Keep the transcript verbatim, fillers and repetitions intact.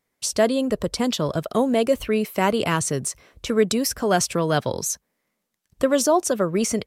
studying the potential of omega three fatty acids to reduce cholesterol levels. The results of a recent